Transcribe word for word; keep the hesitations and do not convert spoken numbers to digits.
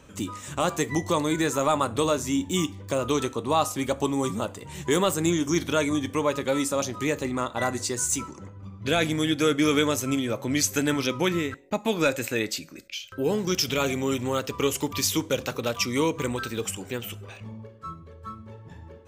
Atak bukvalno ide za vama, dolazi i kada dođe kod vas vi ga ponovo imate. Veoma zanimljiv glitch, dragi ljudi, probajte ga vi sa vašim prijateljima, radit će sigurno. Dragi moji ljudi, ovo je bilo veoma zanimljivo, ako mislite da ne može bolje, pa pogledajte sljedeći glitch. U ovom glitchu, dragi moji ljudi, morate prvo skupiti super, tako da ću i ovo premotati dok skupljam super.